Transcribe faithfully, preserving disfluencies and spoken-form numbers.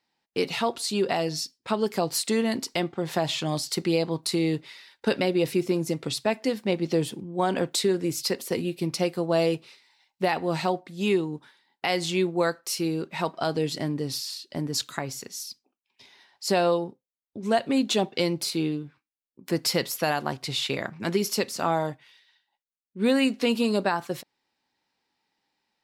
it helps you as public health students and professionals to be able to put maybe a few things in perspective. Maybe there's one or two of these tips that you can take away that will help you as you work to help others in this, in this crisis. So let me jump into the tips that I'd like to share. Now, these tips are really thinking about the